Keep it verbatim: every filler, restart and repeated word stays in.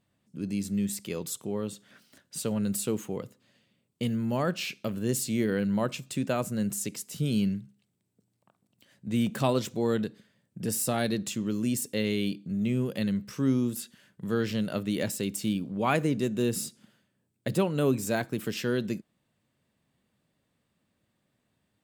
with these new scaled scores, so on and so forth. In March of this year, in March of two thousand sixteen, the College Board decided to release a new and improved version of the S A T. Why they did this, I don't know exactly for sure. The